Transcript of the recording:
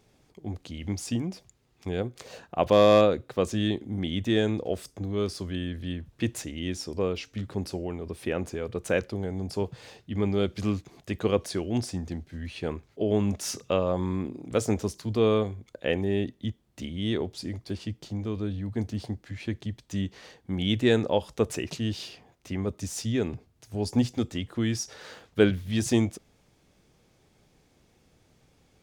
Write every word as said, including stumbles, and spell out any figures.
umgeben sind. Ja, aber quasi Medien oft nur so wie, wie P Cs oder Spielkonsolen oder Fernseher oder Zeitungen und so immer nur ein bisschen Dekoration sind in Büchern. Und ähm, weiß nicht, hast du da eine Idee, ob es irgendwelche Kinder- oder Jugendlichen Bücher gibt, die Medien auch tatsächlich thematisieren, wo es nicht nur Deko ist, weil wir sind